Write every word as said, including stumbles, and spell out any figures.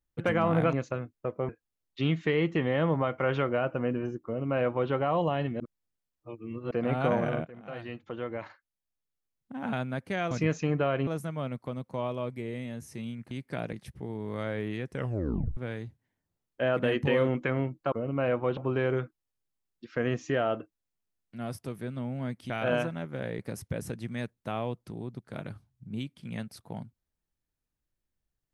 Eu pegava um Demais. negocinho, sabe? Só pra, de enfeite mesmo, mas pra jogar também de vez em quando, mas eu vou jogar online mesmo. Não não tem nem Ah, como, né? Não é. tem muita gente pra jogar. Ah, naquela. Sim, assim, da hora. Elas, né, mano? Quando cola alguém assim, que, cara, tipo, aí é terror, velho. É, Que nem, daí tem pô. um, tem um tabuleiro, mas eu vou de tabuleiro diferenciado. Nossa, tô vendo um aqui em casa, É, né, velho? Com as peças de metal, tudo, cara. Mil e quinhentos conto.